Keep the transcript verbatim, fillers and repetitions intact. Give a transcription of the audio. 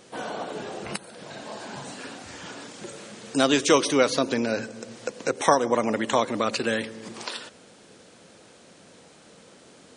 Now, these jokes do have something, uh, partly what I'm going to be talking about today.